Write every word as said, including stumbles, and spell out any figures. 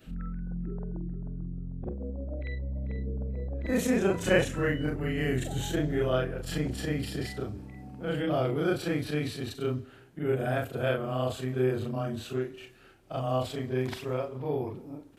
This is a test rig that we use to simulate a T T system. As you know, with a T T system, you would have to have an R C D as a main switch and R C Ds throughout the board.